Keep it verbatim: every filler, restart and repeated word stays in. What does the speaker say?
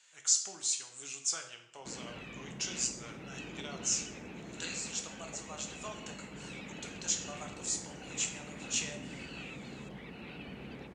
ekspulsją, wyrzuceniem poza ojczyznę, emigracji. To jest zresztą bardzo ważny wątek, o którym też chyba warto wspomnieć, mianowicie